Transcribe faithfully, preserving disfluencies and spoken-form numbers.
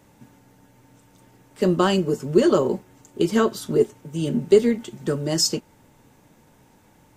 Combined with willow, it helps with the embittered domestic